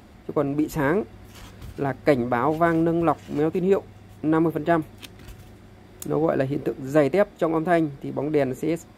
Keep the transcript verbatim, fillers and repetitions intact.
Chứ còn bị sáng là cảnh báo vang nâng lọc méo tín hiệu năm mươi phần trăm. Nó gọi là hiện tượng dày tép trong âm thanh, thì bóng đèn sẽ